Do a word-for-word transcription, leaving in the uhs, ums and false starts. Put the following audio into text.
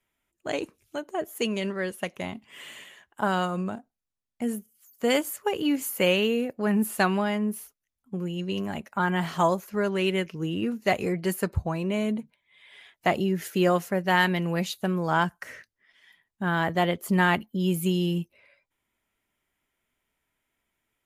Like, let that sink in for a second. Um, is this what you say when someone's leaving, like, on a health-related leave, that you're disappointed, that you feel for them and wish them luck, uh, that it's not easy?